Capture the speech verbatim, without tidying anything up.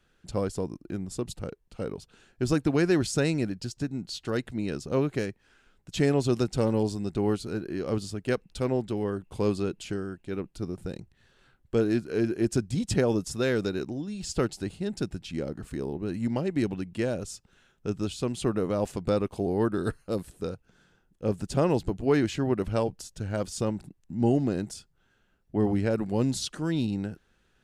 until I saw the, in the subtitles. It was like the way they were saying it, it just didn't strike me as, oh, okay, the channels are the tunnels and the doors. It, it, I was just like, yep, tunnel, door, close it, sure, get up to the thing. But it, it, it's a detail that's there that at least starts to hint at the geography a little bit. You might be able to guess that there's some sort of alphabetical order of the of the tunnels. But boy, it sure would have helped to have some moment where we had one screen